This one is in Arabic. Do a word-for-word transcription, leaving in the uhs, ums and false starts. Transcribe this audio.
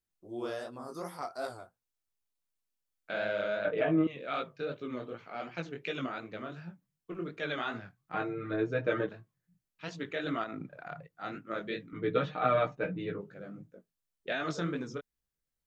ومهدور حقها. آه يعني اه تقدر تقول مهدور حقها، محدش بيتكلم عن جمالها، كله بيتكلم عنها، عن ازاي تعملها. محدش بيتكلم عن عن ما بي- ما بيدوش حقها بقى في تقدير والكلام ده. يعني مثلا بالنسبه